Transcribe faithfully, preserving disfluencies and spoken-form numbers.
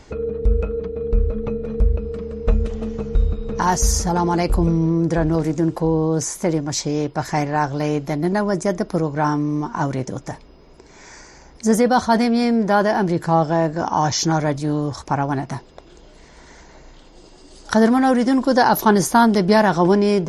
السلام علیکم درنو اوریدونکو ستړي مشه په خیر راغلی د نن وضعیت د پروګرام اوریدو ته ززیبا خادم یم د امریکا غږ آشنا رادیو خبرونه ده قدرمن اوریدونکو د افغانستان د بیا رغونې